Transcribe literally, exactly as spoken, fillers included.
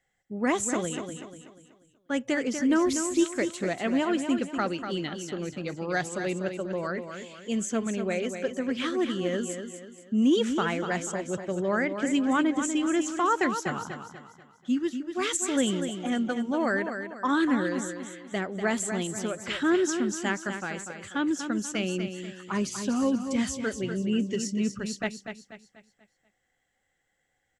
wrestling. wrestling. Like there like is there no, is no secret to it. And we always think of probably Enos when we think of wrestling with the Lord in so many ways. But the reality is Nephi wrestled with the Lord because he wanted to see what his father saw. He was wrestling, and the Lord honors that wrestling. So it comes from sacrifice. It comes from saying, I so desperately need this new perspective.